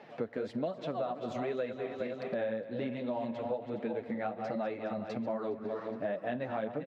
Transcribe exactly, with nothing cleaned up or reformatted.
because much of that was really uh, leaning on to what we'll be looking at tonight and tomorrow uh, anyhow. But